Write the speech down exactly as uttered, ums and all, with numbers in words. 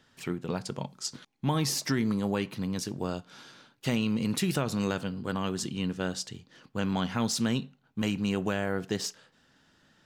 through the letterbox. My streaming awakening, as it were, came in two thousand eleven when I was at university, when my housemate made me aware of this